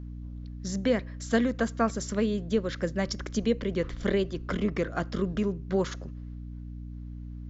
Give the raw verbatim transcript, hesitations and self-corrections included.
Сбер, салют остался своей девушкой, значит к тебе придет Фредди Крюгер, отрубил бошку.